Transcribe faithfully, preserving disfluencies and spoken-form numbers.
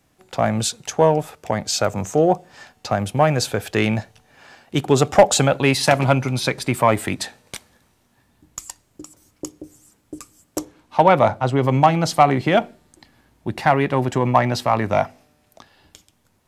times twelve point seven four times minus fifteen equals approximately seven hundred sixty-five feet. However, as we have a minus value here, we carry it over to a minus value there.